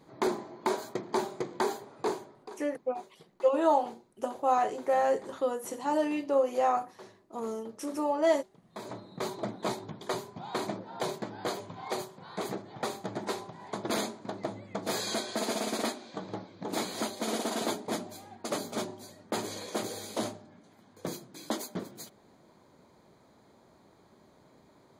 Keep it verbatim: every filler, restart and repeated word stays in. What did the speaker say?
这个游泳的话，应该和其他的运动一样，嗯，注重练。